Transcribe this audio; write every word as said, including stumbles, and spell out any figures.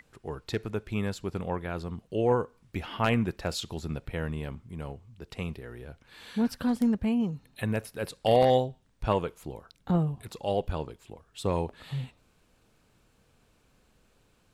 or tip of the penis with an orgasm, or behind the testicles in the perineum, you know, the taint area. What's causing the pain? And that's that's all pelvic floor. Oh. It's all pelvic floor. So